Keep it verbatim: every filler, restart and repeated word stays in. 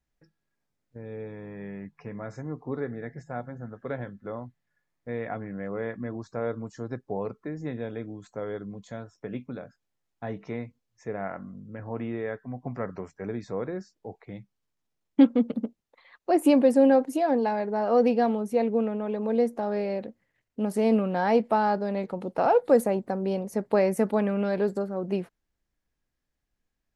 Eh, ¿qué más se me ocurre? Mira que estaba pensando, por ejemplo, eh, a mí me, ve- me gusta ver muchos deportes y a ella le gusta ver muchas películas. ¿Hay que ¿Será mejor idea como comprar dos televisores o qué? Pues siempre es una opción, la verdad. O digamos, si a alguno no le molesta ver, no sé, en un iPad o en el computador, pues ahí también se puede, se pone uno de los dos audífonos.